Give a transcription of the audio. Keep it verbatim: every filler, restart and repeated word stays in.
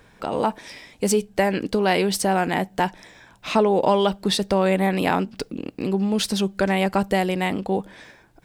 Ja sitten tulee just sellainen, että haluaa olla kuin se toinen ja on niin kuin mustasukkainen ja kateellinen, kun